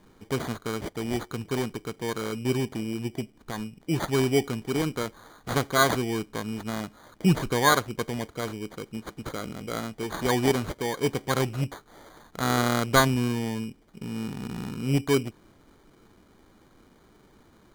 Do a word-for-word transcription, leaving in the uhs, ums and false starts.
точно сказать, что есть конкуренты, которые берут и выкуп, там, у своего конкурента заказывают, там, не знаю, кучу товаров и потом отказываются от них специально, да, то есть я уверен, что это породит э, данную э, методику.